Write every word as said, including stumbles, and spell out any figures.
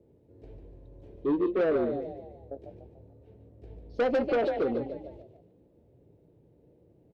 Hindi pwede. Second question.